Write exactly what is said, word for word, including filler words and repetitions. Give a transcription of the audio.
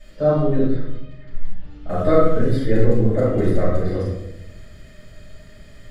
Да, будет. А так, в принципе, я думаю, такой старт.